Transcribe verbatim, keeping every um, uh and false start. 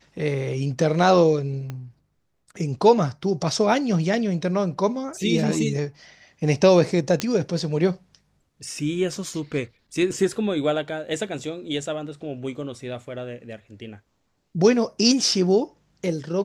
eh, internado en, en coma, estuvo, pasó años y años internado en coma y, Sí, sí, a- y sí. de- en estado vegetativo y después se murió. Sí, eso supe. Sí, sí, es como igual acá. Esa canción y esa banda es como muy conocida fuera de, de Argentina. Bueno, él llevó el rock